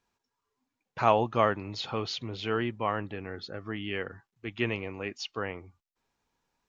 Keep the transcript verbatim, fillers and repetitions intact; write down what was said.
Powell Gardens hosts Missouri Barn Dinners every year, beginning in late spring.